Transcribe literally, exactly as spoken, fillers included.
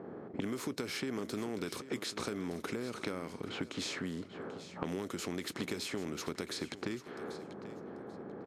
Il me faut tâcher maintenant d'être extrêmement clair, car ce qui suit, à moins que son explication ne soit acceptée,